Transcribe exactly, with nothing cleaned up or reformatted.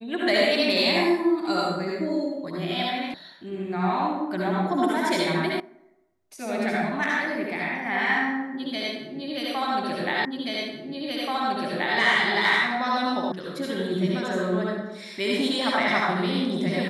Lúc đấy em bé ở cái khu của nhà em ấy, ừm, nó c nó cũng không được phát triển lắm ấy. Rồi chẳng có mạng ấy với cả là những cái những cái con mà, kiểu, lạ những cái những cái con mà, kiểu, lạ lạ lạ, con bon con hổ, kiểu, chưa được nhìn thấy bao giờ luôn. Đến khi đi học đại học thì mới nhìn thấy được.